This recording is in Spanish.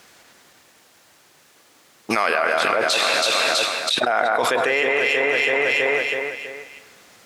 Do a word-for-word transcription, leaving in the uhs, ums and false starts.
No, ya, ya, ya, ya, ya, ya, ya, cógete.